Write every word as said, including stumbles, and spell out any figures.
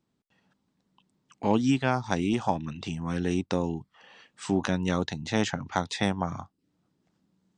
我依家喺何文田衛理道附近有停車場泊車嗎